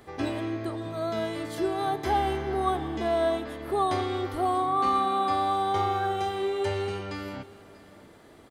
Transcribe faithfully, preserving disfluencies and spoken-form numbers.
Nguyện tụng ngợi Chúa thánh muôn đời không thôi.